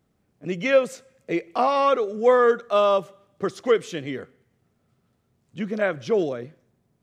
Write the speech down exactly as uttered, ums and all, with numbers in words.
And he gives an odd word of prescription here. You can have joy